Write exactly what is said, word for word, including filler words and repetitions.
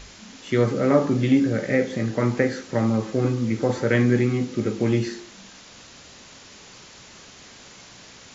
She was allowed to delete her apps and contacts from her phone before surrendering it to the police.